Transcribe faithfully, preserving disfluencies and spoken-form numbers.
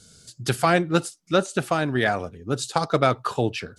Define let's let's define reality. Let's talk about culture.